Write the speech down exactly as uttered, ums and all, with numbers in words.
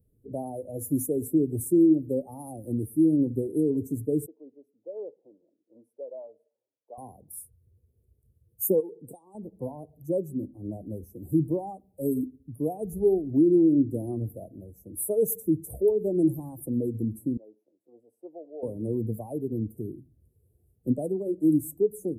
by, as he says here, the seeing of their eye and the hearing of their ear, which is basically just their opinion instead of God's. So God brought judgment on that nation. He brought a gradual winnowing down of that nation. First, he tore them in half and made them two nations. There was a civil war, and they were divided in two. And by the way, in Scripture,